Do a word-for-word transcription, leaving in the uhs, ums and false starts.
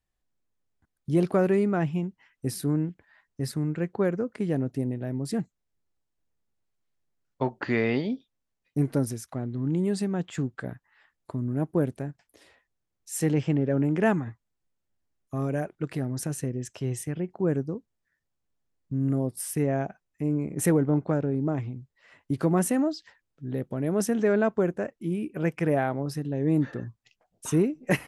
Y el cuadro de imagen es un, es un recuerdo que ya no tiene la emoción. Ok. Entonces, cuando un niño se machuca con una puerta, se le genera un engrama. Ahora lo que vamos a hacer es que ese recuerdo no sea, en- se vuelva un cuadro de imagen. ¿Y cómo hacemos? Le ponemos el dedo en la puerta y recreamos el evento. ¿Sí?